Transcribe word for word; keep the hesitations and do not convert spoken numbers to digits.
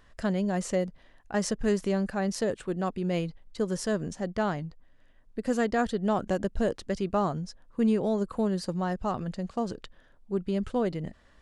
Cunning, I said, I suppose the unkind search would not be made till the servants had dined, because I doubted not that the pert Betty Barnes, who knew all the corners of my apartment and closet, would be employed in it.